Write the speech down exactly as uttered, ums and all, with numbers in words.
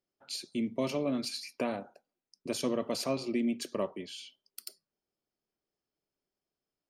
imposa la necessitat de sobrepassar els límits propis.